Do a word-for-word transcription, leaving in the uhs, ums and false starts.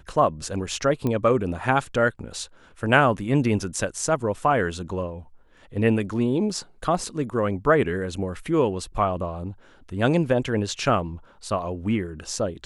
clubs and were striking about in the half-darkness, for now the Indians had set several fires aglow. And in the gleams, constantly growing brighter as more fuel was piled on, the young inventor and his chum saw a weird sight.